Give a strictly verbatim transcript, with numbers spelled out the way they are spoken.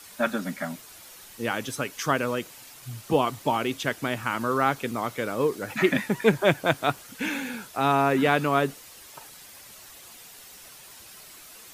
That doesn't count. Yeah, I just like try to like body check my hammer rack and knock it out, right? uh, yeah, no, I.